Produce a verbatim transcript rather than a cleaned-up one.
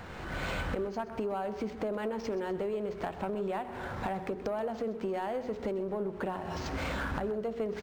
Hemos activado el Sistema Nacional de Bienestar Familiar para que todas las entidades estén involucradas. Hay un defensor